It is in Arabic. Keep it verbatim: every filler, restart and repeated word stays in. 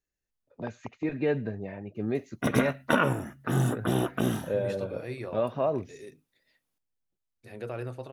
بس كتير جدًا، يعني كمية سكريات مش آآ طبيعية، آه خالص. آآ يعني جات علينا فترة